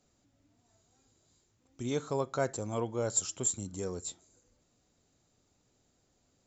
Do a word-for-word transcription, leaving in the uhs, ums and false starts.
приехала катя она ругается что с ней делать